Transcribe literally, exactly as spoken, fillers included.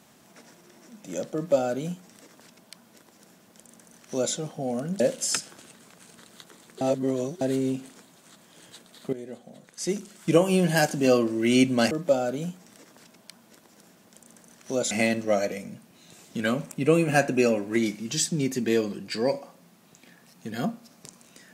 the upper body, lesser horn, that's upper body, greater horn. See, you don't even have to be able to read my upper body, lesser handwriting. You know, you don't even have to be able to read. You just need to be able to draw. You know.